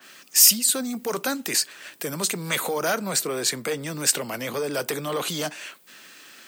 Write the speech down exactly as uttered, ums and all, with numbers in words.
Sí son importantes. Tenemos que mejorar nuestro desempeño, nuestro manejo de la tecnología,